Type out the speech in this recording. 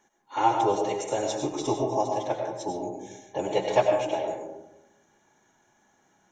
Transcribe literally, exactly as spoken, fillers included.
Arthur ist extra ins höchste Hochhaus der Stadt gezogen, damit er Treppen steigen.